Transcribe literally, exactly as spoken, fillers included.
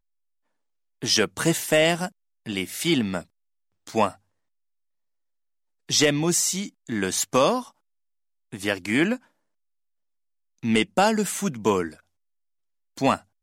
Je préfère les films. Point. J'aime aussi le sport, virgule, mais pas le football. Point.